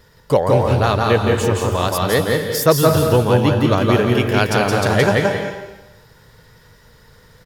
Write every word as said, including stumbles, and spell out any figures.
کون بھلا اپنے ہوش و حواس میں سبز دھبوں والی گلابی رنگ کی کار چلانا چاہے گا؟